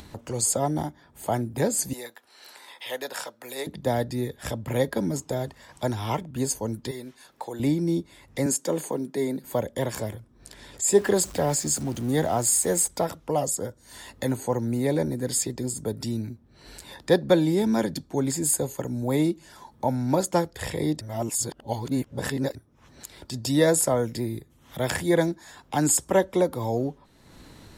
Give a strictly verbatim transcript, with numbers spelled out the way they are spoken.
Klosana van this week het het gebleken dat de gebrekkenmisdaad een Hartbeesfontein, Colini en Stilfontein vererger. Sekere stasies moet meer as zestig plaatsen en formele nederzettings bedien. Dit belemmer die polisie se vermoei om misdadigheid te beginnen. Die D A sal die regering aanspreeklik hou